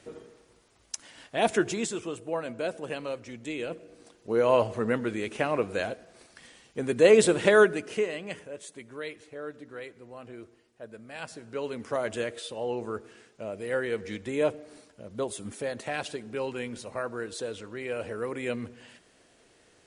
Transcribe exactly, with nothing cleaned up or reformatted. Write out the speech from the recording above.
After Jesus was born in Bethlehem of Judea, we all remember the account of that, in the days of Herod the king, that's the great Herod the Great, the one who had the massive building projects all over uh, the area of Judea, uh, built some fantastic buildings, the harbor at Caesarea, Herodium,